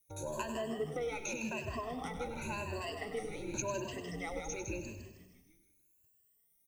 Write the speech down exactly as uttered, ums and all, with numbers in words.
Wow. And then the day I came back home, I didn't have like, I didn't enjoy the training. I was really